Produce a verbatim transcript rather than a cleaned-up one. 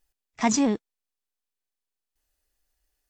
果汁